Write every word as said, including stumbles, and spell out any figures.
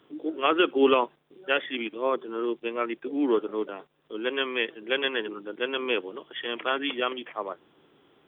fifty-nineလောင်းရရှိပြီးတော့ကျွန်တော်တို့ဘင်္ဂလီတူဦးတော့ကျွန်တော်တို့ဒါလက်နက်မဲ့လက်နက်နဲ့ကျွန်တော်လက်နက်မဲ့ပေါ့နော်အရှင်ပန်းစည်းရမိထားပါတယ်